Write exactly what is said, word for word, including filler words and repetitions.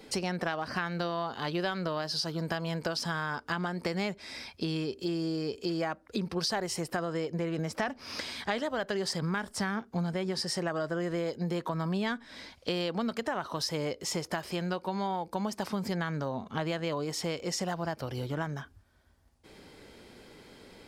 Siguen trabajando, ayudando a esos ayuntamientos a, a mantener y, y, y a impulsar ese estado de, de bienestar. Hay laboratorios en marcha, uno de ellos es el Laboratorio de, de Economía. Eh, bueno, ¿qué trabajo se, se está haciendo? ¿Cómo, cómo está funcionando a día de hoy ese, ese laboratorio, Yolanda?